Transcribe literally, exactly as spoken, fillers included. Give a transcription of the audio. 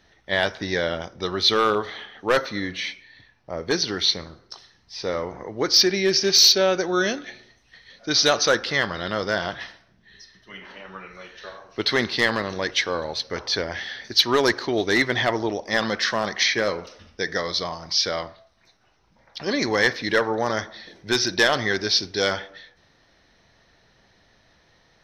at the uh, the Reserve Refuge uh, Visitor Center. So, what city is this uh, that we're in? This is outside Cameron. I know that. It's between Cameron and Lake Charles. Between Cameron and Lake Charles, but uh, it's really cool. They even have a little animatronic show that goes on. So, anyway, if you'd ever want to visit down here, this would. Uh,